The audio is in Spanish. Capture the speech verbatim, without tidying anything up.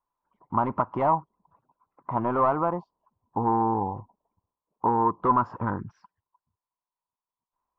Manny Pacquiao, Canelo Álvarez o, o Thomas Hearns.